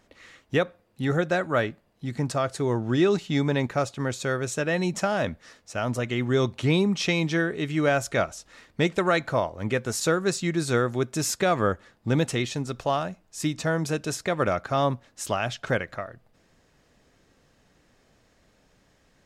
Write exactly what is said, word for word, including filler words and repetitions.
Yep, you heard that right. You can talk to a real human in customer service at any time. Sounds like a real game changer if you ask us. Make the right call and get the service you deserve with Discover. Limitations apply. See terms at discover.com slash credit card.